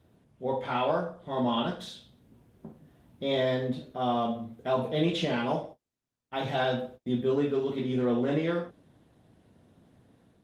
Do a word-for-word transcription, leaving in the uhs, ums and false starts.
or power, harmonics, and um, of any channel. I have the ability to look at either a linear